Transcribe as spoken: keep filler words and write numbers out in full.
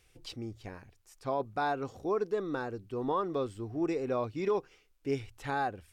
می کرد تا برخورد مردمان با ظهور الهی رو بهتر